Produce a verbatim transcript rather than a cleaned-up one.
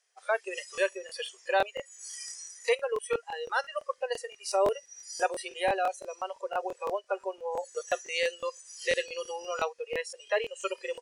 que vienen a estudiar, que vienen a hacer sus trámites, tengan la opción, además de los portales sanitizadores, la posibilidad de lavarse las manos con agua y jabón, tal como lo están pidiendo desde el minuto uno las autoridades sanitarias, y nosotros queremos